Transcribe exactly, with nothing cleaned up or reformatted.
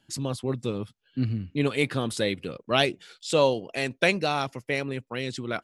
six months worth of, mm-hmm. you know, income saved up, right? So, and thank God for family and friends who were like,